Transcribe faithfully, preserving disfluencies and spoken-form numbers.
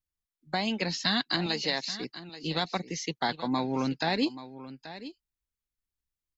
Va ingressar en l'exèrcit i va participar com a voluntari